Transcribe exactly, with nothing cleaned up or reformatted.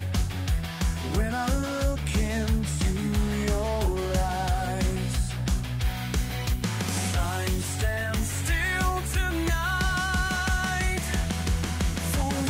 When I look into your eyes, time stands still tonight. For